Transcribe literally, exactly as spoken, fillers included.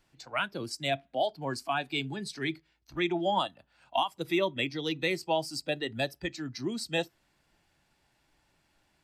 Toronto snapped Baltimore's five-game win streak three to one. Off the field, Major League Baseball suspended Mets pitcher Drew Smith